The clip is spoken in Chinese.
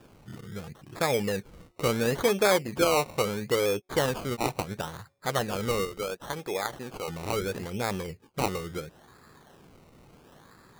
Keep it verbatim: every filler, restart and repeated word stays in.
这样子。像我们可能现在比较红的像是黄达，他版本有一个川朵拉新手嘛，然后有个什么娜美大楼人。